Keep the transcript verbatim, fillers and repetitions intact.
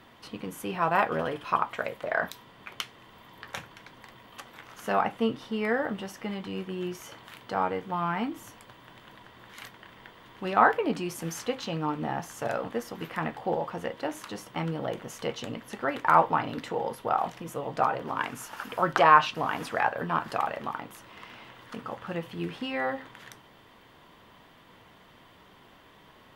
So you can see how that really popped right there. So I think here I'm just going to do these dotted lines. We are going to do some stitching on this, so this will be kind of cool because it does just emulate the stitching. It's a great outlining tool as well, these little dotted lines, or dashed lines rather, not dotted lines. I think I'll put a few here.